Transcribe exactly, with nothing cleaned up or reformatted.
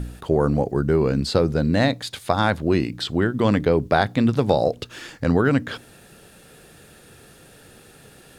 core and what we're doing. So the next five weeks, we're going to go back into the vault, and we're going to